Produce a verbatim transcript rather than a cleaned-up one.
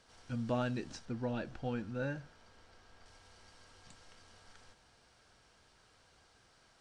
and bind it to the right point there.